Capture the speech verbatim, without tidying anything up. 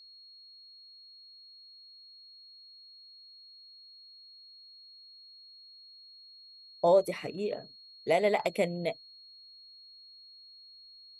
اه دي حقيقة. لا لا لا كان.